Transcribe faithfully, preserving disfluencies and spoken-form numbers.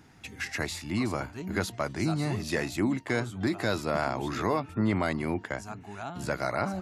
Шчасліва гаспадыня, зязюлька ды каза ўжо не манюка. За гара